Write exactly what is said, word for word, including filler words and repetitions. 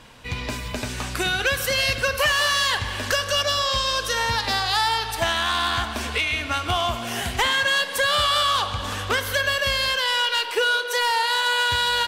苦しくて心じゃった今もあなたを忘れられなくて